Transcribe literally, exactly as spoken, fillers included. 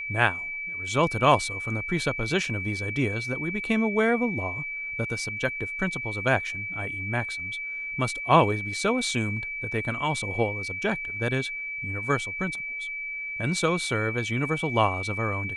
Now, it resulted also from the presupposition of these ideas that we became aware of a law that the subjective principles of action, that is maxims, must always be so assumed that they can also hold as objective, that is, universal principles, and so serve as universal laws of our own